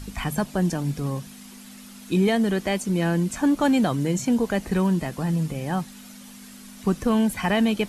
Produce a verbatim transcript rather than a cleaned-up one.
다섯 번 정도. 일 년으로 따지면 천 건이 넘는 신고가 들어온다고 하는데요. 보통 사람에게